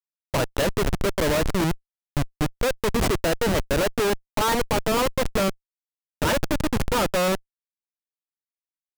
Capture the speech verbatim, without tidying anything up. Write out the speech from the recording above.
पाश्चात्य प्रवासी शेताच्या हॉटेलाचेर पान पातळ बसला. काय आता